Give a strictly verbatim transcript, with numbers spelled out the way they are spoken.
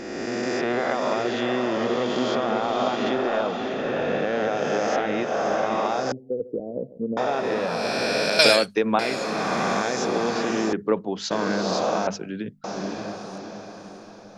capaz de proporcionar a partir dela. É, sair mais especial para ela ter mais, mais força de propulsão, né, no espaço, eu diria.